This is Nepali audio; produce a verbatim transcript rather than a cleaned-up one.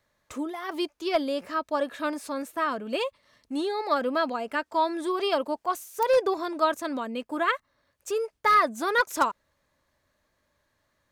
ठुला वित्तीय लेखापरीक्षण संस्थाहरूले नियमहरूमा भएका कमजोरीहरूको कसरी दोहन गर्छन् भन्ने कुरा चिन्ताजनक छ।